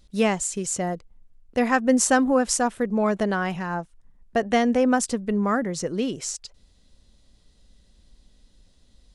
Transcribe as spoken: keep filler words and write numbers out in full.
"Yes," he said, "there have been some who have suffered more than I have, but then they must have been martyrs at least."